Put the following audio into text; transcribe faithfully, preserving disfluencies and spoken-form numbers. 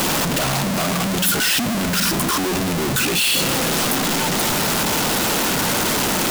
Datenbanken mit verschiedenen Strukturen möglich.